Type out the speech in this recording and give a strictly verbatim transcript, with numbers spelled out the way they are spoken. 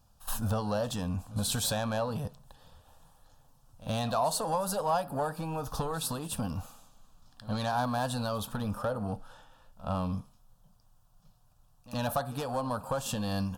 the legend, Mister Sam Elliott. And also, what was it like working with Cloris Leachman? I mean, I imagine that was pretty incredible. Um, and if I could get one more question in,